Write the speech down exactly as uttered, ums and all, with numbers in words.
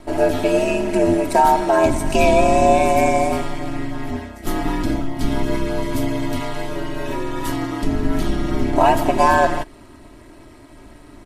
The fingers on my skin. Wiping out